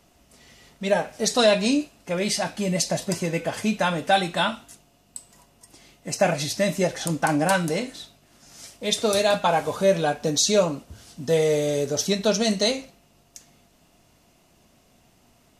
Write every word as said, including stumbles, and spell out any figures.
Mirad, esto de aquí, que veis aquí en esta especie de cajita metálica, estas resistencias que son tan grandes, esto era para coger la tensión de doscientos veinte